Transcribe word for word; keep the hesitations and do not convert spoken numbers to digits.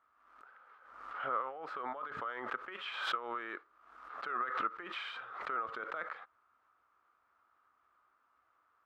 Uh, also modifying the pitch, so we turn back to the pitch, turn off the attack.